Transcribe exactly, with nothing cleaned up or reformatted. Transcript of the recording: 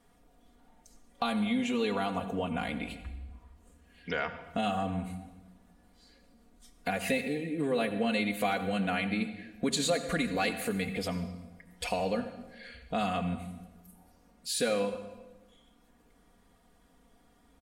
I'm usually around like one ninety. Yeah. Um, I think we were like one eighty-five, one ninety, which is like pretty light for me because I'm taller. Um, so